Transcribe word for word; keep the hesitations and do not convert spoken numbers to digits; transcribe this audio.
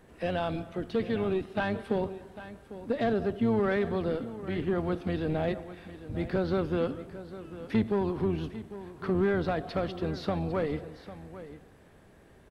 And I'm particularly thankful, Etta, that you were able to be here with me tonight because of the people whose careers I touched in some way.